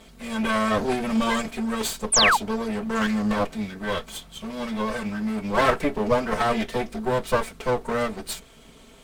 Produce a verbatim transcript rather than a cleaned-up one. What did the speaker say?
And uh, leaving them on can risk the possibility of burning or melting the grips. So we want to go ahead and remove them. A lot of people wonder how you take the grips off a Tokarev. It's